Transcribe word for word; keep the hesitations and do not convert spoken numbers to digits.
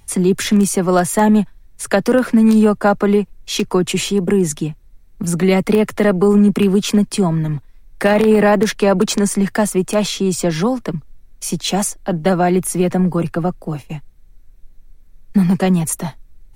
слипшимися волосами, с которых на нее капали щекочущие брызги. Взгляд ректора был непривычно темным. Карие радужки, обычно слегка светящиеся желтым, сейчас отдавали цветом горького кофе. «Ну, наконец-то!»